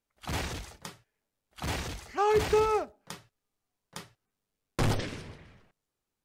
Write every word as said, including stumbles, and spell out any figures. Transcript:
Leute!